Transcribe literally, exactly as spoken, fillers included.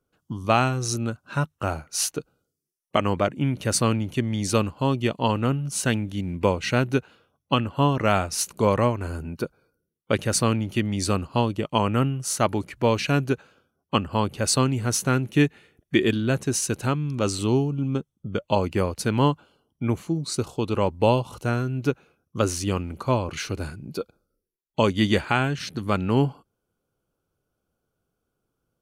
وزن حق است. بنابراین کسانی که میزانهای آنان سنگین باشد، آنها رستگارانند و کسانی که میزانهای آنان سبک باشد، آنها کسانی هستند که به علت ستم و ظلم به آیات ما نفوس خود را باختند و زیانکار شدند. آیه هشت و نه